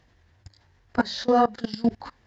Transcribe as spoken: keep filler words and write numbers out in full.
Пошла в жук.